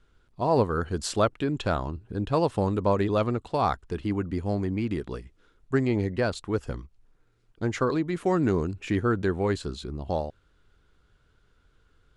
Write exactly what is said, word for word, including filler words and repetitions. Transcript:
Oliver had slept in town and telephoned about eleven o'clock that he would be home immediately, bringing a guest with him. And shortly before noon she heard their voices in the hall.